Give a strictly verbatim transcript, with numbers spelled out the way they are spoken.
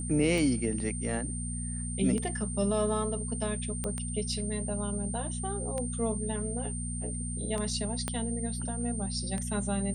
Neye iyi gelecek yani? Ne? İyi de kapalı alanda bu kadar çok vakit geçirmeye devam edersen o problemler yavaş yavaş kendini göstermeye başlayacak. Sen zannet